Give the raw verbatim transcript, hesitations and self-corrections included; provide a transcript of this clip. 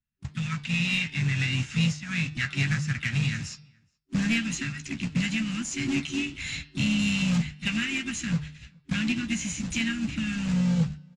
Todo aquí en el edificio y, y aquí en las cercanías. No había pasado hasta que yo llevo once años aquí y jamás había pasado. Lo único que se sintieron fue